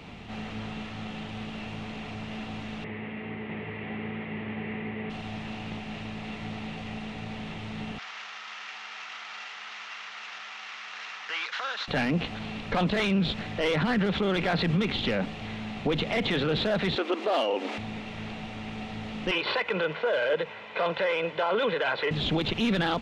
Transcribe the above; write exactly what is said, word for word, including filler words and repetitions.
First tank contains a hydrofluoric acid mixture which etches the surface of the bulb. The second and third contain diluted acids which even out